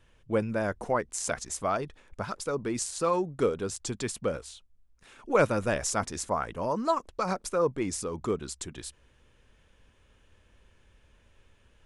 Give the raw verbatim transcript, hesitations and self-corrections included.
When they're quite satisfied, perhaps they'll be so good as to disperse. Whether they're satisfied or not, perhaps they'll be so good as to disperse.